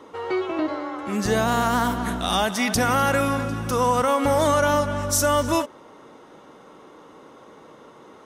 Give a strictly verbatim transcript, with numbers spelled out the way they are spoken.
जा आजी ठारू तोर मोर सब